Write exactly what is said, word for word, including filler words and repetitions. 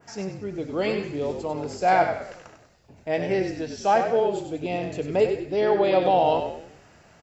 passing through the grain fields on the Sabbath, and his disciples began to make their way along,